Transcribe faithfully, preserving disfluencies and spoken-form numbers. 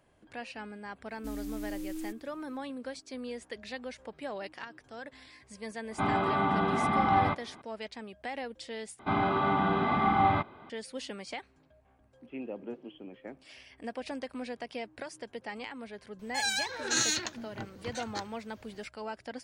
Zapraszam na poranną rozmowę Radia Centrum. Moim gościem jest Grzegorz Popiołek, aktor związany z teatrem Klepisko, ale też Poławiaczami Pereł. Czy, czy słyszymy się? Dzień dobry, słyszymy się. Na początek może takie proste pytanie, a może trudne. Jak zostać aktorem? Wiadomo, można pójść do szkoły aktorskiej.